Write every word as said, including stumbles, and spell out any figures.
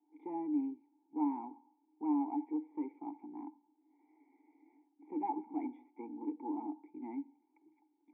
journey. Wow. Wow, I feel so far from that. So that was quite interesting what it brought up, you know.